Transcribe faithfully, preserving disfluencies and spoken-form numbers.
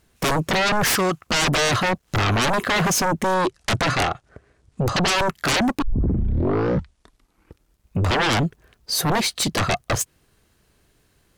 तन्त्रांशोत्पादाः प्रामाणिकाः सन्ति, अतः भवान् कामपि भवान् सुनिश्चितः अस्ति।